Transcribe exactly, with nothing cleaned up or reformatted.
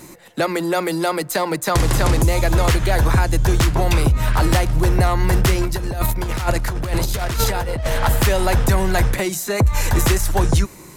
Love me, love me, love me, tell me, tell me, tell me 내가 너를 갈고 how do you want me? I like when I'm in danger, love me how to cool when I shot it, shot it I feel like don't like basic, is this for you?